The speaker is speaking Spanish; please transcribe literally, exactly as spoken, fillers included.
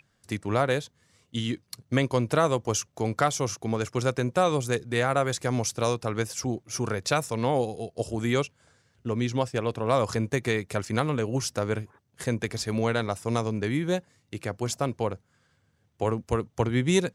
titulares y me he encontrado pues con casos como después de atentados de, de árabes que han mostrado tal vez su, su rechazo, ¿no? O, o judíos, lo mismo hacia el otro lado. Gente que, que al final no le gusta ver gente que se muera en la zona donde vive y que apuestan por, por, por, por vivir